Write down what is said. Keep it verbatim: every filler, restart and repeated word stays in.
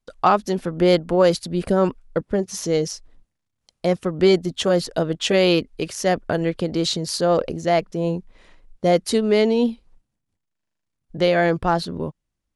often forbid boys to become apprentices and forbid the choice of a trade except under conditions so exacting that too many, they are impossible.